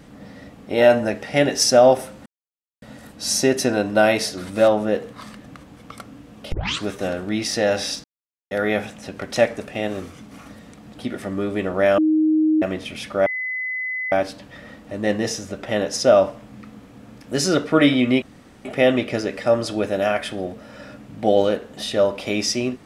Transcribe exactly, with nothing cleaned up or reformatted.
And the pen itself sits in a nice velvet case with a recessed area to protect the pen and keep it from moving around, damaged or scratched. And then this is the pen itself. This is a pretty unique pen because it comes with an actual bullet shell casing.